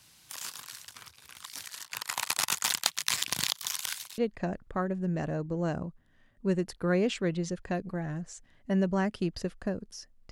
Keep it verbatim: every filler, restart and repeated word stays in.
Cut part of the meadow below, with its grayish ridges of cut grass and the black heaps of coats.